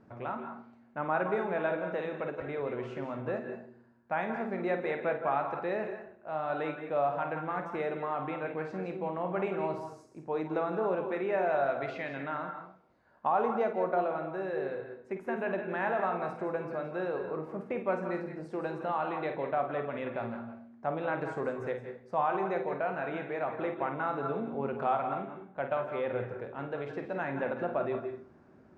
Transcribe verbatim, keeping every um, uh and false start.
பார்க்கலாம். நான் மறுபடியும் உங்கள் எல்லாருக்கும் தெளிவுபடுத்தக்கூடிய ஒரு விஷயம் வந்து டைம்ஸ் ஆஃப் இந்தியா பேப்பர் பார்த்துட்டு லைக் ஹண்ட்ரட் மார்க்ஸ் ஏறுமா அப்படின்ற கொஸ்டின் இப்போ நோபடி நோஸ். இப்போ இதில் வந்து ஒரு பெரிய விஷயம் என்னென்னா, ஆல் இந்தியா கோட்டாவில் வந்து சிக்ஸ் ஹண்ட்ரடுக்கு மேலே வாங்கின ஸ்டூடெண்ட்ஸ் வந்து ஒரு ஃபிஃப்டி பர்சன்டேஜ் ஸ்டூடெண்ட்ஸ் தான் ஆல் இந்தியா கோட்டா அப்ளை பண்ணியிருக்காங்க, தமிழ்நாட்டு ஸ்டூடெண்ட்ஸே. ஸோ ஆல் இந்தியா கோட்டா நிறைய பேர் அப்ளை பண்ணாததும் ஒரு காரணம் கட் ஆஃப் ஏறுறதுக்கு. அந்த விஷயத்தை நான் இந்த இடத்துல பதிவு